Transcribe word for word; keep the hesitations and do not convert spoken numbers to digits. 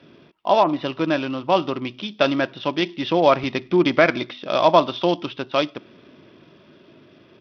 Avamisel kõnelenud Valdur Mikita nimetas objekti sooarhitektuuri pärliks ja avaldas lootust, et see aitab